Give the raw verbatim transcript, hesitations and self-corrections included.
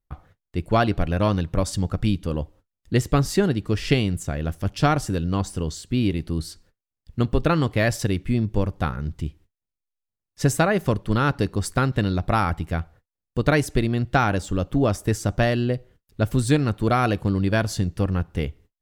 dei quali parlerò nel prossimo capitolo, l'espansione di coscienza e l'affacciarsi del nostro spiritus non potranno che essere i più importanti. Se sarai fortunato e costante nella pratica, potrai sperimentare sulla tua stessa pelle la fusione naturale con l'universo intorno a te